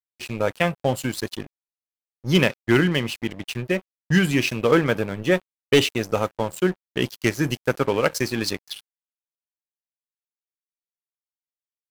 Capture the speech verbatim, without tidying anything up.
yaşındayken konsül seçildi. Yine görülmemiş bir biçimde yüz yaşında ölmeden önce beş kez daha konsül ve iki kez de diktatör olarak seçilecektir.